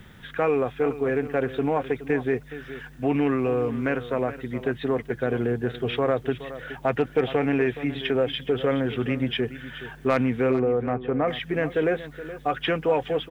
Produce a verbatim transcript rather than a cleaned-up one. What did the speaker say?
fiscal, la fel coerent, care să nu afecteze bunul mers al activităților pe care le desfășoară atât, atât persoanele fizice, dar și persoanele juridice la nivel național și, bineînțeles, accentul a fost